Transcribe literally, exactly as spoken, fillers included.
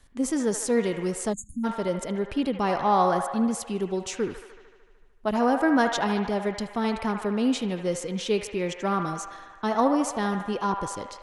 This is asserted with such confidence and repeated by all as indisputable truth. But however much I endeavored to find confirmation of this in Shakespeare's dramas, I always found the opposite.